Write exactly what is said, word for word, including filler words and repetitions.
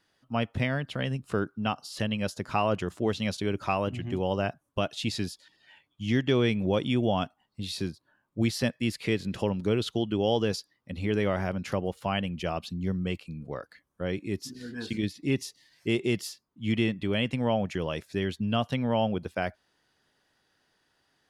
my parents or anything for not sending us to college or forcing us to go to college mm-hmm. or do all that. But she says, you're doing what you want. And she says, we sent these kids and told them, go to school, do all this. And here they are having trouble finding jobs and you're making work, right? It's, it she goes, it's, it, it's, you didn't do anything wrong with your life. There's nothing wrong with the fact